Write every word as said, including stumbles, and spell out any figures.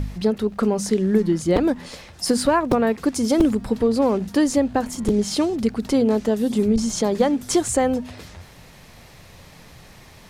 bientôt commencer le deuxième. Ce soir, dans la quotidienne, nous vous proposons en deuxième partie d'émission d'écouter une interview du musicien Yann Tiersen.